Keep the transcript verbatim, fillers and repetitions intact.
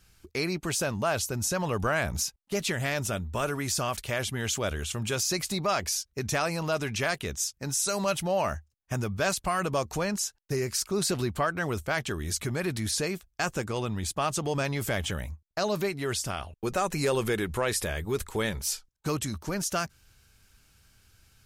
eighty percent less than similar brands. Get your hands on buttery soft cashmere sweaters from just sixty bucks, Italian leather jackets, and so much more. And the best part about Quince, they exclusively partner with factories committed to safe, ethical, and responsible manufacturing. Elevate your style without the elevated price tag with Quince. Go to quince dot com.